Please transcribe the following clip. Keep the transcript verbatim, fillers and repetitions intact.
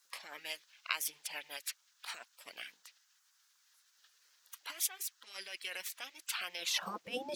کامل از اینترنت پاک کنند. پس از بالا گرفتن تنش‌ها بین